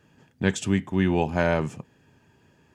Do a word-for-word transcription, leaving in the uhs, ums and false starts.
Next week we will have